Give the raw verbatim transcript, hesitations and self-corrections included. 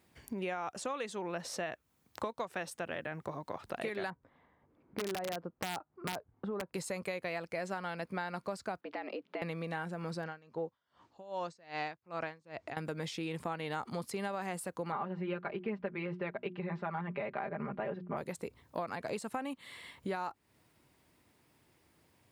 Ja se oli sulle se koko festareiden kohokohta, eikä? Kyllä. Kyllä, ja tota, mä sullekin sen keikan jälkeen sanoin, että mä en ole koskaan pitänyt itteeni minään semmosena niinku H C, Florence and the Machine fanina, mutta siinä vaiheessa, kun mä osasin joka ikisestä biisistä, joka ikisen sanan sen keikan aikana, mä tajusin, että mä oikeasti oon aika iso fani. Ja